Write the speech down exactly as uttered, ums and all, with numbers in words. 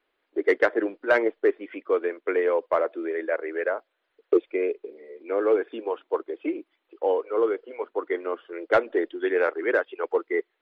de que hay que hacer un plan específico de empleo para Tudela y la Ribera, es que eh, no lo decimos porque sí, o no lo decimos porque nos encante Tudela y la Ribera, sino porque